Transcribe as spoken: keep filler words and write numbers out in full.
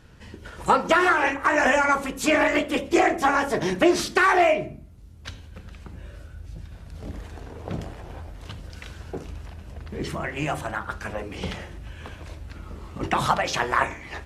Von Jahren alle höheren Offiziere rekrutieren zu lassen, wie Stalin! Ich war nie auf einer Akademie. Und doch habe ich allein